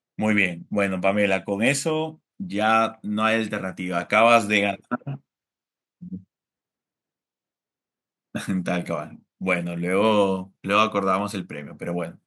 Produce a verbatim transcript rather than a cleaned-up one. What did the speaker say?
Muy bien. Bueno, Pamela, con eso ya no hay alternativa. Acabas de ganar tal cabal. Bueno, luego, luego acordamos el premio, pero bueno.